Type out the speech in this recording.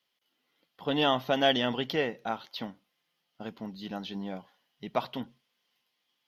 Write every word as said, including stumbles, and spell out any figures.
Prenez un fanal et un briquet, Ayrton, répondit l'ingénieur, et partons